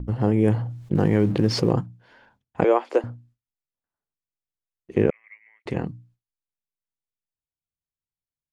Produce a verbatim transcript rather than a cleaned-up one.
حاجة من عجائب الدنيا السبعة. حاجة واحدة. ايه الأهرامات يا عم.